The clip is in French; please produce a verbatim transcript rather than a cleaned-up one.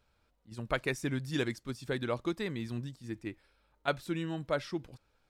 Ils ont pas cassé le deal avec Spotify de leur côté, mais ils ont dit qu'ils étaient absolument pas chauds pour